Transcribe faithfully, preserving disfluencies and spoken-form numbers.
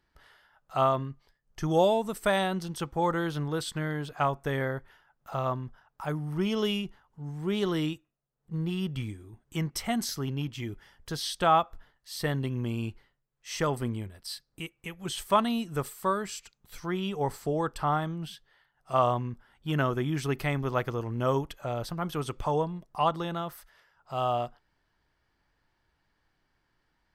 Um, to all the fans and supporters and listeners out there, um, I really, really need you, intensely need you, to stop sending me shelving units. It, it was funny the first three or four times. Um, you know, they usually came with like a little note. Uh, sometimes it was a poem, oddly enough. Uh,